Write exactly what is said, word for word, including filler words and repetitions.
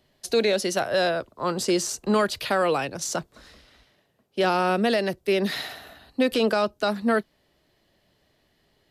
Studio sisä, ö, on siis North Carolinassa. Ja me lennettiin Nykin kautta North